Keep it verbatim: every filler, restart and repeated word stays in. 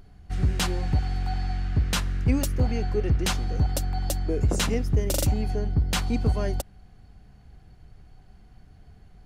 He would still be a good addition though, but him staying in Cleveland, he provides